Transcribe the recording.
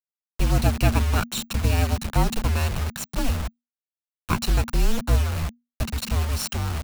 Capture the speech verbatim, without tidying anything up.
He would have given much to be able to go to the men and explain, but to McLean only understood his story.